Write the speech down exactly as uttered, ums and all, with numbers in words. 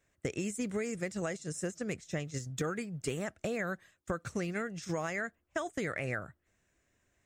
The Easy Breathe ventilation system exchanges dirty, damp air for cleaner, drier, healthier air.